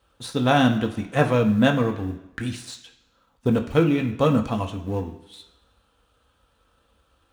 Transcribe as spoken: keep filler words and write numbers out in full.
as the land of the ever-memorable beast, the Napoleon Bonaparte of wolves.